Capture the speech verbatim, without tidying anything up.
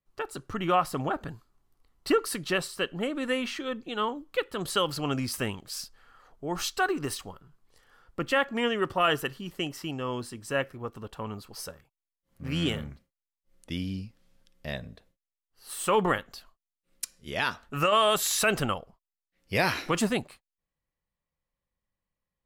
That's a pretty awesome weapon. Teal'c suggests that maybe they should, you know, get themselves one of these things, or study this one. But Jack merely replies that he thinks he knows exactly what the Latonans will say. The mm. end. The end. So, Brent. Yeah. The Sentinel. Yeah. What'd you think?